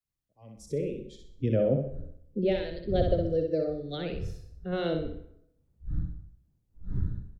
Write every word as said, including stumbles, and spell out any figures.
on stage, you know? Yeah, and let them live their own life. Um,